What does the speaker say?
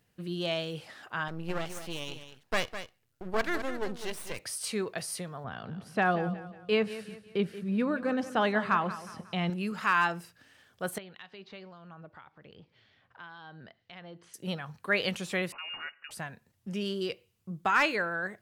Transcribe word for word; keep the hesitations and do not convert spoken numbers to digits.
V A, um, U S D A. But what are the logistics to assume a loan? So if if you were going to sell your house and you have, let's say, an F H A loan on the property, um, and it's, you know, great interest rate of five percent, the buyer